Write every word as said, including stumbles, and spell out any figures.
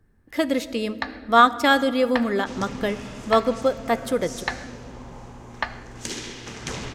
ദീർഘദൃഷ്ടിയും വാക്ചാതുര്യവുമുള്ള മക്കൾ വകുപ്പ് തച്ചുടച്ചു.